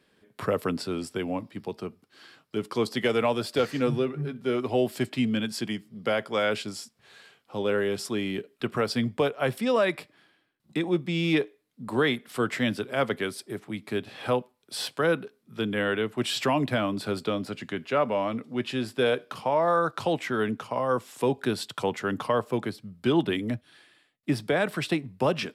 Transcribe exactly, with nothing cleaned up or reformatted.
preferences. They want people to live close together and all this stuff. You know, the, the whole fifteen-minute city backlash is hilariously depressing. But I feel like it would be great for transit advocates if we could help spread the narrative, which Strong Towns has done such a good job on, which is that car culture and car-focused culture and car-focused building is bad for state budgets.